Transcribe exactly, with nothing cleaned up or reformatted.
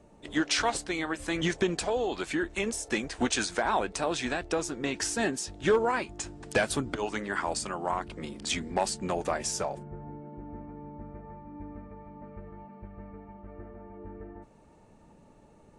You're trusting everything you've been told. If your instinct, which is valid, tells you that doesn't make sense, you're right. That's what building your house on a rock means. You must know thyself.